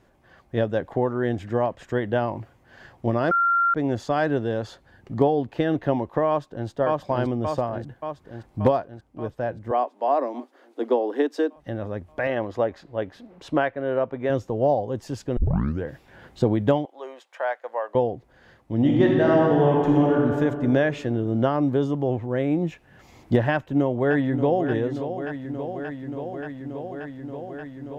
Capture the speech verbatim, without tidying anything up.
We have that quarter inch drop straight down. When I'm the side of this, gold can come across and start climbing the side. But with that drop bottom, the gold hits it and it's like bam, it's like like smacking it up against the wall. It's just going to be there. So we don't lose track of our gold. When you get down below two hundred fifty mesh into the non-visible range, you have to know where your gold is.